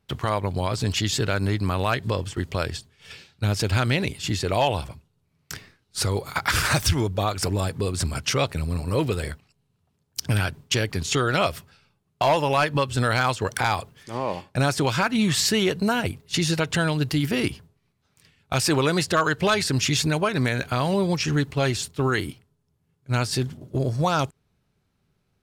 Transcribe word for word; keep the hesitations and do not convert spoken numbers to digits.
the problem was, and she said, I need my light bulbs replaced. And I said, how many? She said, all of them. So I, I threw a box of light bulbs in my truck, and I went on over there. And I checked, and sure enough, all the light bulbs in her house were out. Oh. And I said, well, how do you see at night? She said, I turn on the T V. I said, well, let me start replacing them. She said, no, wait a minute. I only want you to replace three. And I said, well, why?